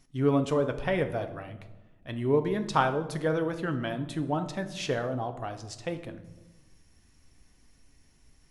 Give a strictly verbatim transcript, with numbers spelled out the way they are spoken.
You will enjoy the pay of that rank, and you will be entitled, together with your men, to one-tenth share in all prizes taken.